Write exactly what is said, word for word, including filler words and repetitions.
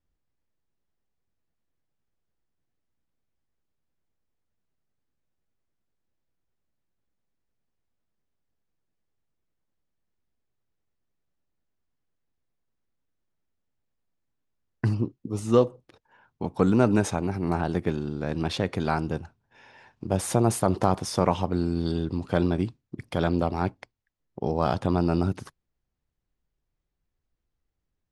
بالظبط. وكلنا بنسعى ان احنا نعالج ال- المشاكل اللي عندنا. بس انا استمتعت الصراحة بالمكالمة دي، بالكلام ده معاك، واتمنى انها